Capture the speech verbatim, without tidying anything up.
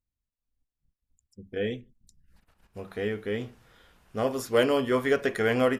Ok, ok, ok. No, pues bueno, yo fíjate que vengo ahorita